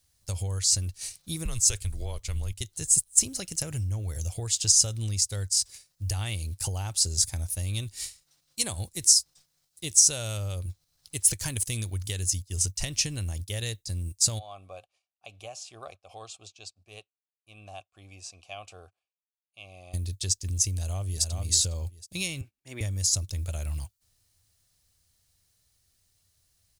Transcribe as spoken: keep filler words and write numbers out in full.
the horse. And even on second watch, I'm like, it, it, it seems like it's out of nowhere. The horse just suddenly starts dying, collapses kind of thing. And, you know, it's, it's, uh, it's the kind of thing that would get Ezekiel's attention, and I get it and so on. But I guess you're right. The horse was just bit in that previous encounter, and it just didn't seem that obvious that to obvious, me. So obvious. Again, maybe I missed something, but I don't know.